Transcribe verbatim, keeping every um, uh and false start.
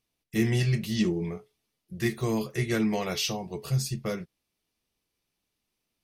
Émile Guillaume décore également la chambre principale.